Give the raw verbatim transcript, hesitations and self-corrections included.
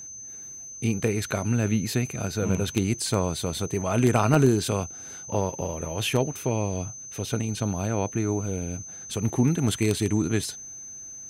en dags gammel avis, ikke? Altså, mm. hvad der skete, så, så, så det var lidt anderledes, og, og, og det var også sjovt for, for sådan en som mig at opleve. Øh, sådan kunne det måske have set ud, hvis,